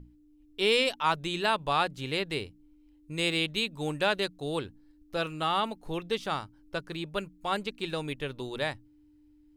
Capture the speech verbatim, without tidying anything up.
एह् आदिलाबाद जिले दे नेरेडीगोंडा दे कोल तरनाम खुर्द शा तकरीबन पंज किलोमीटर दूर ऐ।